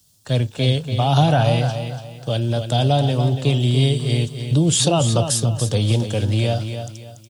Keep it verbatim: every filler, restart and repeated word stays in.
करके बाहर आए तो अल्लाह ताला ने उनके लिए एक दूसरा मकसद मुतय्यन कर दिया